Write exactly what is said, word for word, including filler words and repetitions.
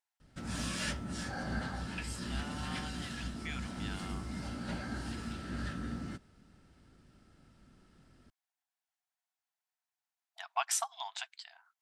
Ya baksan ne olacak ki ya?